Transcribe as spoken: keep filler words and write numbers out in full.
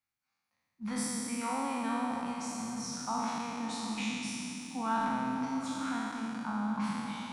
This is the only known instance of paper solutions who have been used for hunting among fish.